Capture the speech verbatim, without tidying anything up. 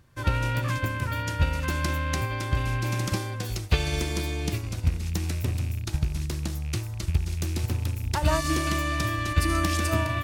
Aladdin, touche ton